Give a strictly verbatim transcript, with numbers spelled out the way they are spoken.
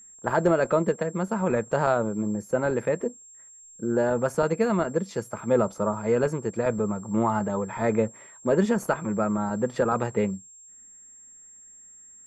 لحد ما الاكونت بتاعي اتمسح، ولعبتها من السنه اللي فاتت. لا بس بعد كده ما قدرتش استحملها بصراحه، هي لازم تتلعب بمجموعه، ده اول حاجه. ما قدرتش استحمل بقى، ما قدرتش العبها تاني.